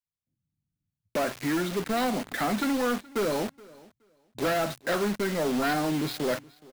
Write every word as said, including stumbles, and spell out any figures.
But here's the problem. Content-aware fill grabs everything around the select